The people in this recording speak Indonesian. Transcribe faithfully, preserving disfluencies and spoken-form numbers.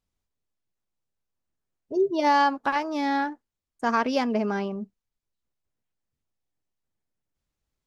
Iya, makanya seharian deh main.